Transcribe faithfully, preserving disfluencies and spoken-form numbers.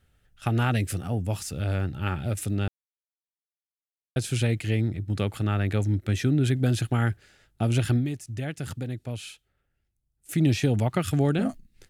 gaan nadenken van, oh wacht, uh, een, of een uh, verzekering. Ik moet ook gaan nadenken over mijn pensioen. Dus ik ben zeg maar, laten we zeggen, mid dertig ben ik pas financieel wakker geworden. Ja.